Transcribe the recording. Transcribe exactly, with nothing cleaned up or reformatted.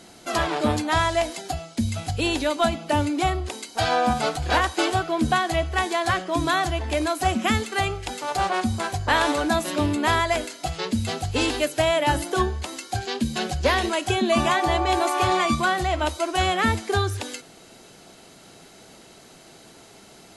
Van con Ale y yo voy también. Rápido, compadre, trae a la comadre que nos deja el tren. Vámonos con Ale, ¿y qué esperas tú? Ya no hay quien le gane, menos que la iguale, va por Veracruz.